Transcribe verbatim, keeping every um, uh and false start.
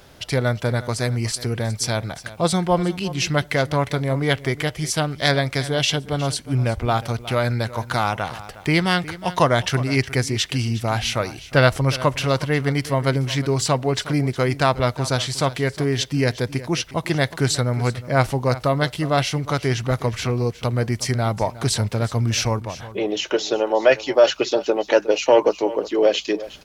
jelentenek az emésztőrendszernek. Azonban még így is meg kell tartani a mértéket, hiszen ellenkező esetben az ünnep láthatja ennek a kárát. Témánk a karácsonyi étkezés kihívásai. Telefonos kapcsolat révén itt van velünk Zsidó Szabolcs, klinikai táplálkozási szakértő és dietetikus, akinek köszönöm, hogy elfogadta a meghívásunkat és bekapcsolódott a medicinába. Köszöntelek a műsorban. Én is köszönöm a meghívást, köszöntöm a kedves hallgatókat, jó estét!